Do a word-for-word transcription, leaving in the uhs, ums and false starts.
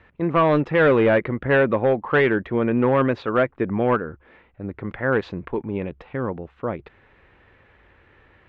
Involuntarily, I compared the whole crater to an enormous erected mortar, and the comparison put me in a terrible fright.